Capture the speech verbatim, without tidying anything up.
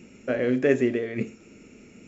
I every time say that only